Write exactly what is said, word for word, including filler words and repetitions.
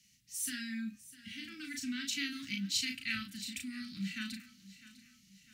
So head on over to my channel and check out the tutorial on how to